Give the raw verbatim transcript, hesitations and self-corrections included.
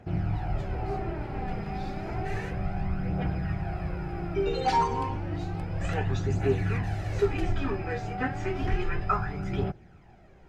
Следующая стрелка — Софийский университет Святый Климент Охридский.